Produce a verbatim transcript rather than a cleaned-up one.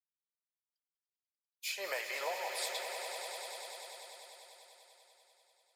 She may be lost.